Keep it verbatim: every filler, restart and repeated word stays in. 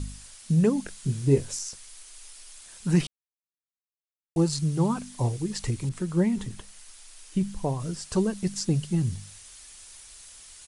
Note this. The was not always taken for granted. He paused to let it sink in.